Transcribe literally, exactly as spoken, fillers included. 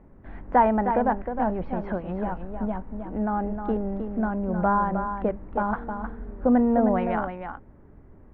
ใจมันก็แบบอยากอยู่เฉยๆอยากอยากนอนกินนอนอยู่บ้านเก็บปะคือมันเหนื่อยอ่ะ